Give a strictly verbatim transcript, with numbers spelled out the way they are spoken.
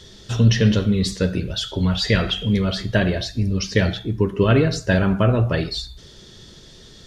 Les funcions administratives, comercials, universitàries, industrials i portuàries de gran part del país.